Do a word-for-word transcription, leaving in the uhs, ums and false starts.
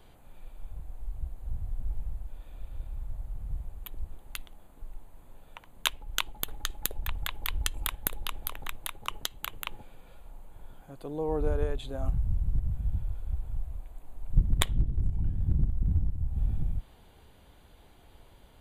Have to lower that edge down.